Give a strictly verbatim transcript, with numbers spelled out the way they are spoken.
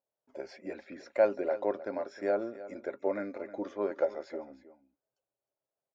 y el fiscal de la Corte Marcial interponen recurso de casación.